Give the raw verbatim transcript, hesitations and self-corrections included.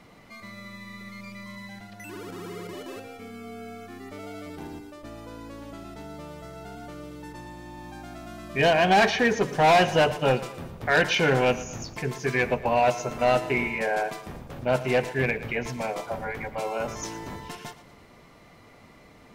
Yeah, I'm actually surprised that the Archer was considered the boss and not the uh, not the upgraded Gizmo hovering in my list.